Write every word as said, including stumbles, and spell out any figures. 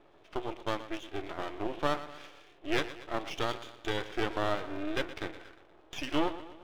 fünfundzwanzig in Hannover. Jetzt am Stand der Firma Lepken. Tilo,